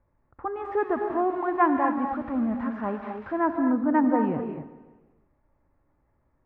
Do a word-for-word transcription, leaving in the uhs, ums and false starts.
फननि सोदोबखौ मोजां गाज्रि फोथायनो थाखाय खोनासंनो गोनां जायो।